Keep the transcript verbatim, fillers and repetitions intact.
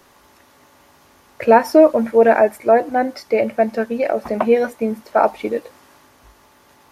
Klasse und wurde als Leutnant der Infanterie aus dem Heeresdienst verabschiedet.